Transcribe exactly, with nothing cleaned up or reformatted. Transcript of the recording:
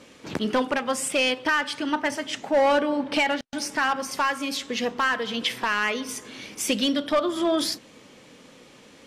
Então, para você, Tati, tem uma peça de couro, quero ajustar, vocês fazem esse tipo de reparo? A gente faz, seguindo todos os